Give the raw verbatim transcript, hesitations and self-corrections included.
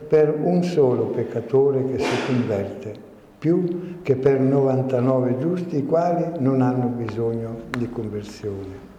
per un solo peccatore che si converte, più che per novantanove giusti i quali non hanno bisogno di conversione.